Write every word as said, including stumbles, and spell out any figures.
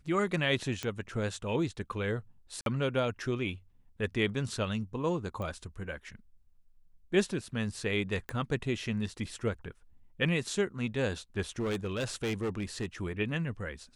The organisers of a trust always declare, some no doubt truly, that they have been selling below the cost of production. Businessmen say that competition is destructive, and it certainly does destroy the less favorably situated enterprises.